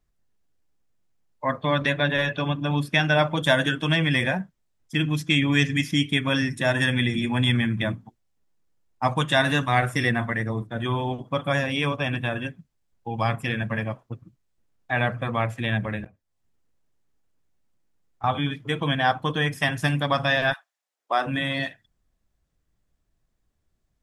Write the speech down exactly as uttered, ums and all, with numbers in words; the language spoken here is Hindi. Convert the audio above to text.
और तो और देखा जाए तो मतलब उसके अंदर आपको चार्जर तो नहीं मिलेगा, सिर्फ उसके यूएसबी सी केबल चार्जर मिलेगी वन एम एम की आपको। आपको चार्जर बाहर से लेना पड़ेगा, उसका जो ऊपर का ये होता है ना चार्जर, वो बाहर से लेना पड़ेगा आपको। एडाप्टर बाहर से लेना पड़ेगा। आप ये देखो, मैंने आपको तो एक सैमसंग का बताया। बाद में